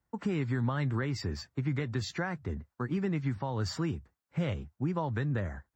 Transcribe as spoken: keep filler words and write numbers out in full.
Okay if your mind races, if you get distracted, or even if you fall asleep. Hey, we've all been there.